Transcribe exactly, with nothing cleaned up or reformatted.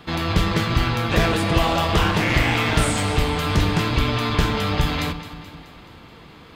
There was blood on my hands.